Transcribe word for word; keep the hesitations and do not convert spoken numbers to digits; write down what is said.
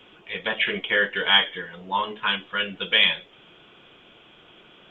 a veteran character actor and longtime friend of the band.